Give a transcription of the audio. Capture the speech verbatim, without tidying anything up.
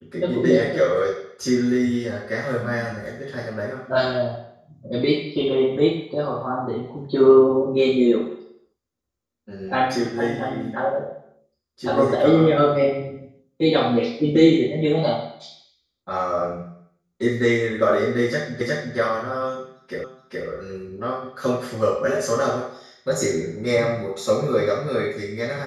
Cái Nó cái cũng đĩa, được. kiểu, chili, à, cá hồi hoang này, em biết hai cái đấy không? À, em biết chili, em biết cái hồi hoang thì em cũng chưa nghe nhiều. Ừm, anh anh anh chili anh anh chili có thì kể có cho em cái dòng nhạc indie thì nó như thế nào? ờ, indie, gọi là indie chắc cái chắc do nó, kiểu kiểu, nó không phù hợp với lại số đông ấy. Nó chỉ nghe một số người, nhóm người thì nghe nó